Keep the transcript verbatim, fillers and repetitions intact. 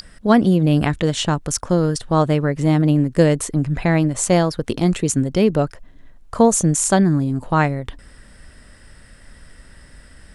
One evening after the shop was closed, while they were examining the goods and comparing the sales with the entries in the daybook, Coulson suddenly inquired,